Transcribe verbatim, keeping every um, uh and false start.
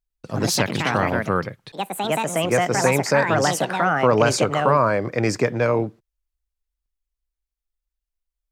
of the, the second, second trial, trial verdict. verdict. He gets the same sentence, the same sentence for a lesser crime, for a lesser crime, and he's get no